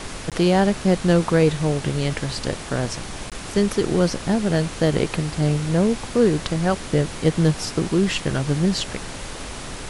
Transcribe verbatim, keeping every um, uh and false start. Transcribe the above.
but the attic had no great holding interest at present, since it was evident that it contained no clue to help them in the solution of the mystery.